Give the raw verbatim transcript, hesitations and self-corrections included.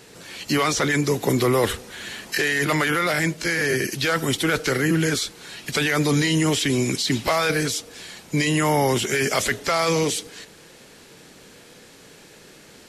y van saliendo con dolor. Eh, la mayoría de la gente llega con historias terribles, están llegando niños sin, sin padres, niños eh, afectados.